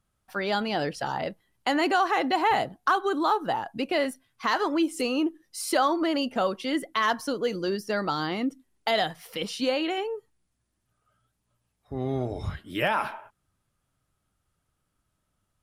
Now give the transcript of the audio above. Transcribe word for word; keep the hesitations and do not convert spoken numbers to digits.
free on the other side, and they go head to head. I would love that, because haven't we seen so many coaches absolutely lose their mind at officiating? Oh, yeah.